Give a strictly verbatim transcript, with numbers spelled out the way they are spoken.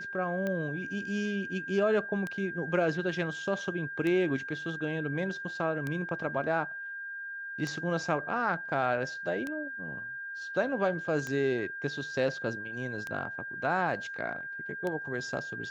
para um. E, e, e, e olha como que o Brasil está gerando só sobre emprego, de pessoas ganhando menos que o salário mínimo para trabalhar de segunda a sábado. Ah, cara, isso daí não. Isso daí não vai me fazer ter sucesso com as meninas na faculdade, cara. Por que que eu vou conversar sobre isso?